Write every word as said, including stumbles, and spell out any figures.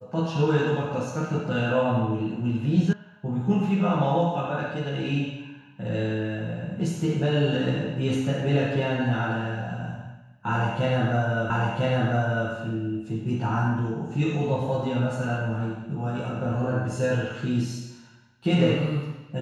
التاتش هو يا دوبك تذكره الطيران والفيزا، وبيكون في بقى مواقع بقى كده ايه آه استقبال بيستقبلك يعني على على كنبه على كنبه في في البيت عنده، في اوضه فاضيه مثلا وهيأجرها لك بسعر رخيص كده.